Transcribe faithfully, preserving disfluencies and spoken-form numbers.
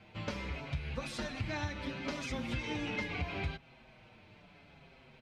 Δώσε λιγάκι προσοχή.